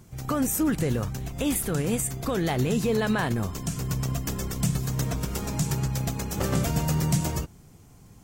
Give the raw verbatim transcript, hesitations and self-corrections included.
Consúltelo. Esto es Con la Ley en la Mano.